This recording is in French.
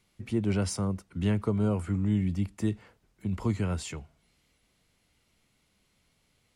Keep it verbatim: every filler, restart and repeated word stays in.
les pieds de Jacinthe, bien qu'Omer voulût lui dicter une procuration.